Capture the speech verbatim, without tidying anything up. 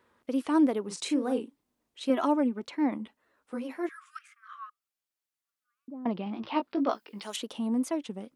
but he found that it was too late. She had already returned, for he heard her voice in the hall. He sat down again and kept the book until she came in search of it.